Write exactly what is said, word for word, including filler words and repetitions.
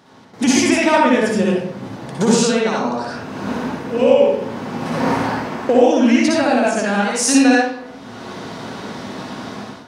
Düşük zeka belirtileri. Bursa'yı almak. Oo. Oğlum linç ederler seni ha. Etsinler.